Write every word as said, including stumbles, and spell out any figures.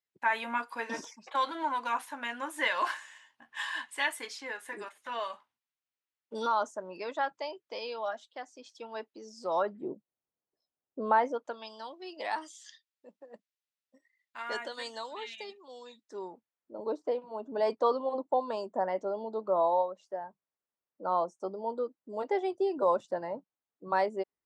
Tá aí uma coisa que todo mundo gosta, menos eu. Você assistiu? Você gostou? Nossa, amiga, eu já tentei, eu acho que assisti um episódio, mas eu também não vi graça. Ah, eu também não sei. gostei muito. Não gostei muito. Mulher, e todo mundo comenta, né? Todo mundo gosta. Nossa, todo mundo... Muita gente gosta, né? Mas eu